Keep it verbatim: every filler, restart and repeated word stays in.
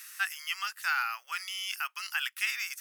in yi maka wani abin alkhairi